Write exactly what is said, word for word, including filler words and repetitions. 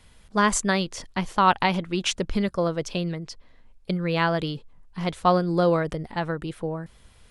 Last night, I thought I had reached the pinnacle of attainment. In reality, I had fallen lower than ever before.